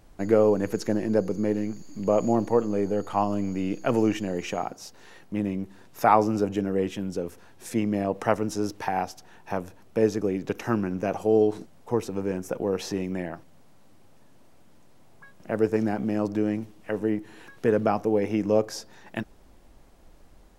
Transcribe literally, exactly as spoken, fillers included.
go and if it's going to end up with mating, but more importantly, they're calling the evolutionary shots, meaning thousands of generations of female preferences past have basically determined that whole course of events that we're seeing there. Everything that male's doing, every bit about the way he looks, and